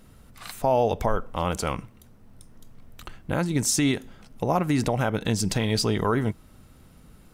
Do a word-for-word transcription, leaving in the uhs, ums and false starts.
fall apart on its own. Now, as you can see, a lot of these don't happen instantaneously or even